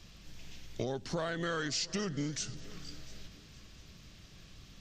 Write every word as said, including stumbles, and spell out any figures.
or primary student